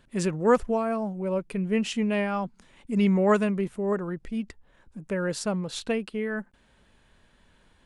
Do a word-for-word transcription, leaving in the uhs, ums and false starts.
Is it worthwhile? Will it convince you now any more than before to repeat that there is some mistake here?